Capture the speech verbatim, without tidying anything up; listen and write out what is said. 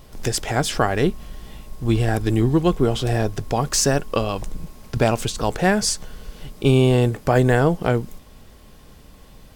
this past Friday. We had the new rulebook. We also had the box set of the Battle for Skull Pass. And by now, I